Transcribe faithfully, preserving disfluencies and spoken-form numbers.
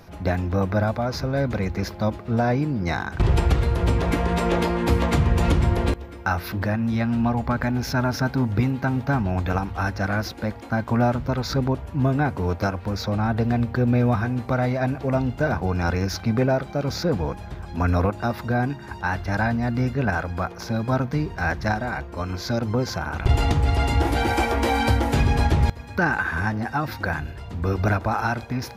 dan beberapa selebritis top lainnya. Afgan yang merupakan salah satu bintang tamu dalam acara spektakuler tersebut mengaku terpesona dengan kemewahan perayaan ulang tahun Rizky Bilar tersebut. Menurut Afgan, acaranya digelar bak seperti acara konser besar. Tak hanya Afgan, beberapa artis